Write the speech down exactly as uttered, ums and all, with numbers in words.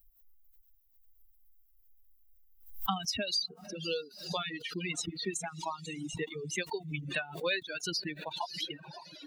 嗯，确实，就是关于处理情绪相关的一些有一些共鸣的，我也觉得这是一部好片。